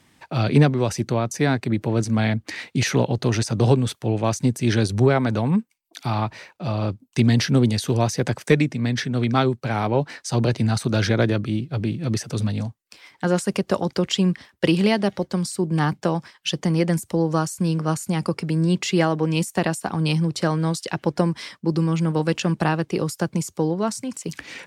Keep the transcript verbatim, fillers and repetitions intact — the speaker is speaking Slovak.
Iná by bola situácia, keby povedzme išlo o to, že sa dohodnú spoluvlastníci, že zbúrame dom a uh, tí menšinoví nesúhlasia, tak vtedy tí menšinoví majú právo sa obrátiť na súd a žiadať, aby, aby, aby sa to zmenilo. A zase, keď to otočím, prihliada potom súd na to, že ten jeden spoluvlastník vlastne ako keby ničí alebo nestará sa o nehnuteľnosť a potom budú možno vo väčšom práve tí ostatní spoluvlastníci?